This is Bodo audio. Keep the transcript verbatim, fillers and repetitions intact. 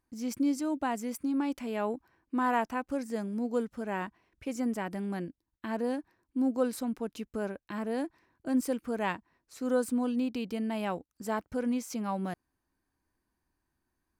जिस्निजौ बाजिस्नि मायथाइयाव माराठाफोरजों मुगलफोरा फेजेनजादोंमोन आरो मुगल सम्फथिफोर आरो ओनसोलफोरा सूरजमलनि दैदेननायाव जाटफोरनि सिङावमोन।